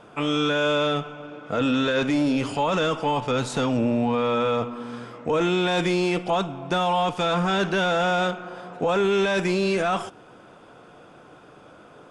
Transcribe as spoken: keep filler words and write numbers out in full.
الذي خلق فسوى والذي قدر فهدى والذي أخ